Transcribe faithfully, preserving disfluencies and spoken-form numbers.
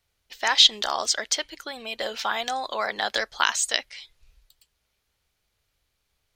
Fashion dolls are typically made of vinyl or another plastic.